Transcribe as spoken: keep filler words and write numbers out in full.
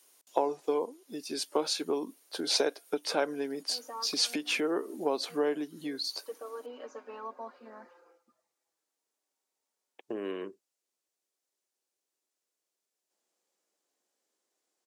Although it is possible to set a time limit, exactly. This feature was rarely used. Stability is available here. Hmm.